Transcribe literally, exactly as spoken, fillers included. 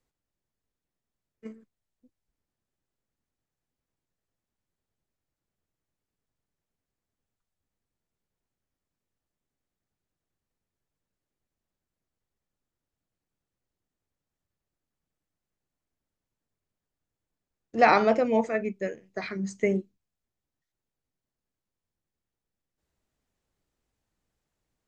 لا عامة موافقة جدا، انت حمستني.